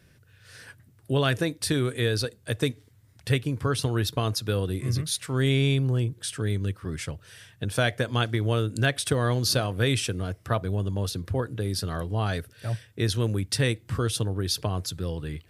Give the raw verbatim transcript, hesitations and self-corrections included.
Well, I think, too, is I think taking personal responsibility mm-hmm. is extremely, extremely crucial. In fact, that might be one of the, next to our own salvation, probably one of the most important days in our life yeah. is when we take personal responsibility